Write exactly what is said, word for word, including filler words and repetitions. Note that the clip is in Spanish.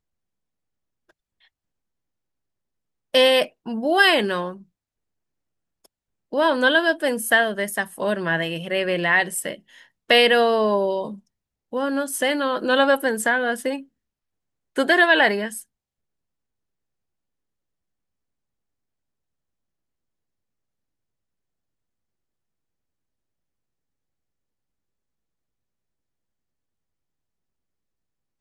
Eh, bueno, wow, no lo había pensado de esa forma, de revelarse, pero, wow, no sé, no, no lo había pensado así. ¿Tú te revelarías?